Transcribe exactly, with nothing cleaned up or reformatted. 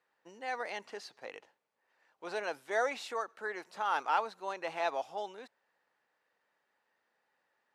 never anticipated was that in a very short period of time, I was going to have a whole new